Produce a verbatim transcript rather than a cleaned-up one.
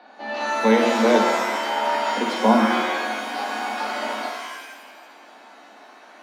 playing in bed. It's fun.